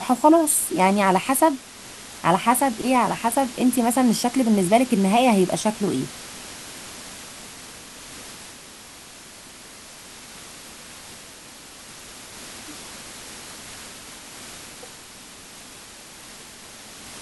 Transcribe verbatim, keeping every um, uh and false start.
خلاص يعني على حسب، على حسب ايه، على حسب انت مثلا الشكل بالنسبه لك النهائي هيبقى شكله ايه.